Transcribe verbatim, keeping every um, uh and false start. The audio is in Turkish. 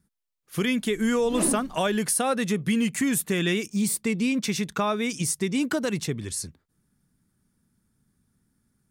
Frink'e üye olursan aylık sadece bin iki yüz T L'ye istediğin çeşit kahveyi istediğin kadar içebilirsin.